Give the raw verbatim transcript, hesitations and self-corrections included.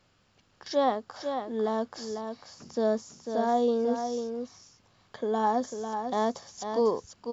Jack likes the science class at school.